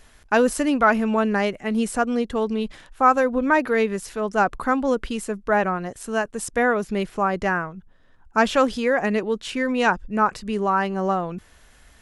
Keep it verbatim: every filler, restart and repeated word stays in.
I was sitting by him one night, and he suddenly told me, "Father, when my grave is filled up, crumble a piece of bread on it, so that the sparrows may fly down. I shall hear, and it will cheer me up not to be lying alone."